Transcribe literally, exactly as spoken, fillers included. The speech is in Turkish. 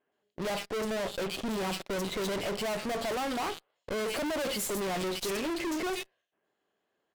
yaptığımı, etkin yaptığım şeylerin etrafına falan da e, kamera sistemi yerleştirelim. Çünkü